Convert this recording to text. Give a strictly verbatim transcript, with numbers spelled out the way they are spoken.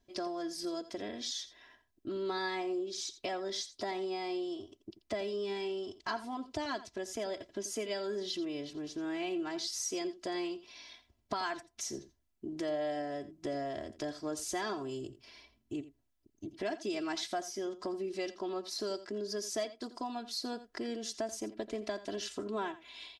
Então as outras, mas elas têm, têm à vontade para ser, para ser elas mesmas, não é? E mais se sentem parte da, da, da relação e, e, e pronto, e é mais fácil conviver com uma pessoa que nos aceita do que com uma pessoa que nos está sempre a tentar transformar.